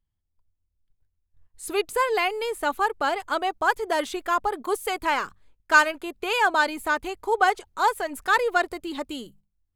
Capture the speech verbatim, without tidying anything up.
સ્વિટ્ઝર્લેન્ડની સફર પર અમે પથદર્શિકા પર ગુસ્સે થયા કારણ કે તે અમારી સાથે ખૂબ જ અસંસ્કારી વર્તતી હતી.